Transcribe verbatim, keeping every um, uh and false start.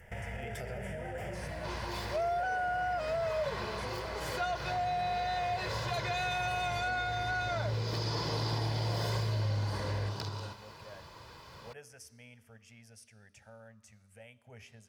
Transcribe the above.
What does this mean for Jesus to return to vanquish his